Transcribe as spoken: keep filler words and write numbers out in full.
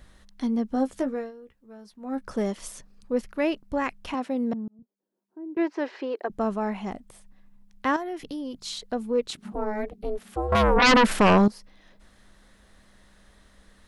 And above the road rose more cliffs, with great black cavern mouths, hundreds of feet above our heads, out of each of which poured in four waterfalls